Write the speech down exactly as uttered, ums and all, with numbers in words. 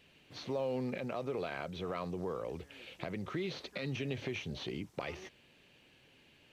Sloan and other labs around the world have increased engine efficiency by